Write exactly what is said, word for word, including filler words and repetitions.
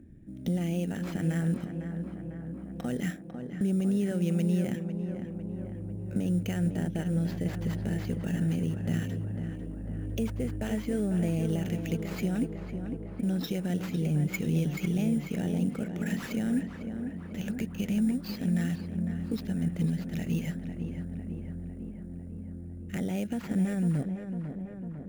La Eva sanando. Hola, bienvenido, bienvenida. Me encanta darnos este espacio para meditar. Este espacio donde la reflexión nos lleva al silencio y el silencio a la incorporación de lo que queremos sanar justamente en nuestra vida. A la Eva sanando